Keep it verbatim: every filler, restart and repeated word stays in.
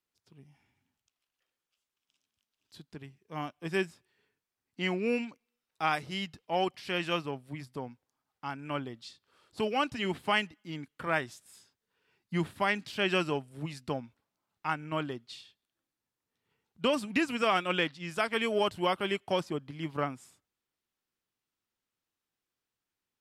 three. Two, three. Uh, it says, in whom are hid all treasures of wisdom and knowledge. So one thing you find in Christ, you find treasures of wisdom and knowledge. Those, this wisdom and knowledge is actually what will actually cause your deliverance.